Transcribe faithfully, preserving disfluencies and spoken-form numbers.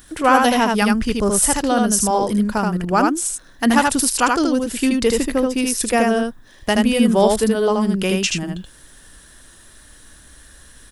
would rather have young people settle on a small income at once and have to struggle with a few difficulties together than be involved in a long engagement.